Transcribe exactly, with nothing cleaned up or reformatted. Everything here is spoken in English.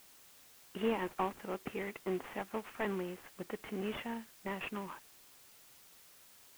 He has also appeared in several friendlies with the Tunisia national